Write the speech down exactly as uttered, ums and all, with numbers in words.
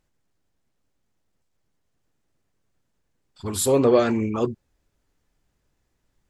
خلصانة بقى نقضي.